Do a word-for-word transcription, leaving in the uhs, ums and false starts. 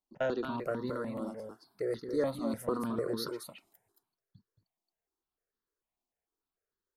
padre como padrino de mi boda, que vestía su uniforme de húsar.